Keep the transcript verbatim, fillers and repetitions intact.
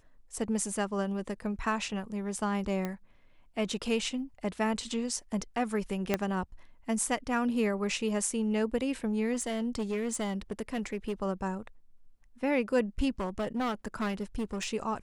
said Missus Evelyn with a compassionately resigned air. "Education, advantages, and everything given up, and set down here where she has seen nobody from year's end to year's end but the country people about. Very good people, but not the kind of people she ought